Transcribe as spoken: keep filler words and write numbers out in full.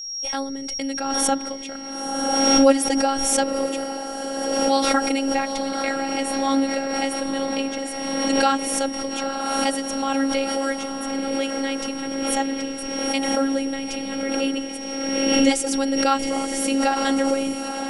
element in the goth subculture. What is the goth subculture? While hearkening back to an era as long ago as the Middle Ages, the goth subculture has its modern-day origins in the late nineteen seventies and early nineteen eighties. This is when the goth rock scene got underway.